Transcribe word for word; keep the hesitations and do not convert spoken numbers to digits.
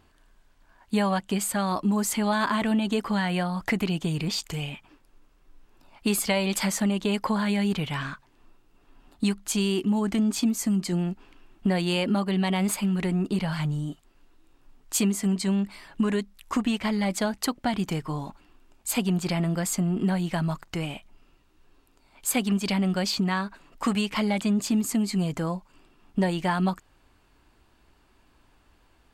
여호와께서 모세와 아론에게 고하여 그들에게 이르시되 이스라엘 자손에게 고하여 이르라. 육지 모든 짐승 중 너희의 먹을 만한 생물은 이러하니 짐승 중 무릇 굽이 갈라져 쪽발이 되고 새김질하는 것은 너희가 먹되 새김질하는 것이나 굽이 갈라진 짐승 중에도 너희가 먹